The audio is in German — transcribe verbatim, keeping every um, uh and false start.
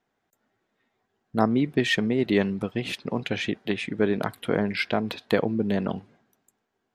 Namibische Medien berichten unterschiedlich über den aktuellen Stand der Umbenennung.